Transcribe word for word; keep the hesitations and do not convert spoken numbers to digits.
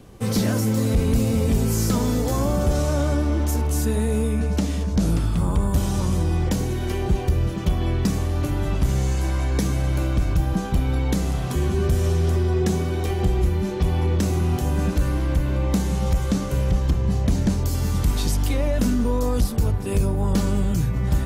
Just need someone to take her home. She's giving boys what they want.